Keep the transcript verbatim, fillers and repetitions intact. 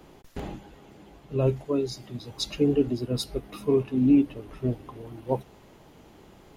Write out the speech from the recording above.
Likewise, it is extremely disrespectful to eat or drink while walking.